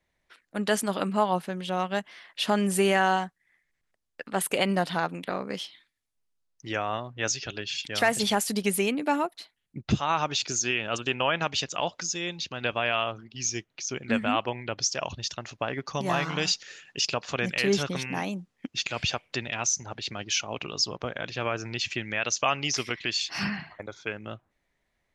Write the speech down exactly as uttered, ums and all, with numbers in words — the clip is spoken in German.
und das noch im Horrorfilmgenre, schon sehr was geändert haben, glaube ich. Ja, ja, sicherlich, Ich ja. weiß Ich, nicht, hast du die gesehen überhaupt? ein paar habe ich gesehen. Also den neuen habe ich jetzt auch gesehen. Ich meine, der war ja riesig so in der Mhm. Werbung. Da bist du ja auch nicht dran vorbeigekommen Ja, eigentlich. Ich glaube, von den natürlich nicht, älteren, nein. ich glaube, ich habe den ersten habe ich mal geschaut oder so, aber ehrlicherweise nicht viel mehr. Das waren nie so wirklich meine Filme.